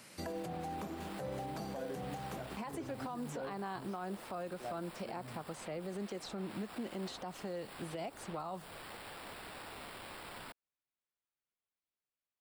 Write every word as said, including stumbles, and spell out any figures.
Herzlich willkommen zu einer neuen Folge von T R Karussell. Wir sind jetzt schon mitten in Staffel sechs. Wow.